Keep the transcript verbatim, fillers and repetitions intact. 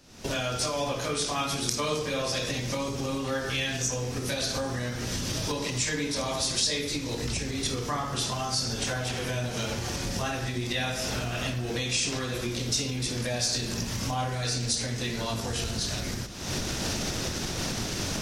Uh, to all the co-sponsors of both bills, I think both Blue Alert and the Bulletproof Vest program will contribute to officer safety, will contribute to a prompt response in the tragic event of a line-of-duty death, uh, and will make sure that we continue to invest in modernizing and strengthening law enforcement in this country.